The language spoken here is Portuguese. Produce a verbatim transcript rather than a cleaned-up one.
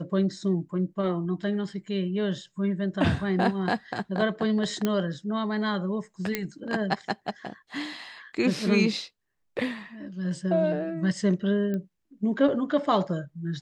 ponho sumo, ponho pão, não tenho não sei o quê, e hoje vou inventar, bem, não há, agora ponho umas cenouras, não há mais nada, ovo cozido. Ah, Que mas pronto, fixe. vai, ser- vai sempre, nunca, nunca falta, mas